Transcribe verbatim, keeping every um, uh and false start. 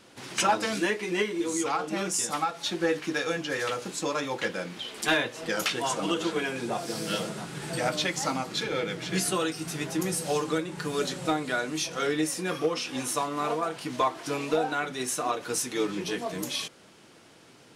Zaten ne, ne, zaten sanatçı ki? belki de önce yaratıp sonra yok edendir. Evet. Gerçek sanatçı. Bu da çok önemli bir laf yalnız. Gerçek sanatçı öyle bir şey. Bir sonraki tweetimiz organik kıvırcıktan gelmiş. Öylesine boş insanlar var ki baktığında neredeyse arkası görünecek demiş.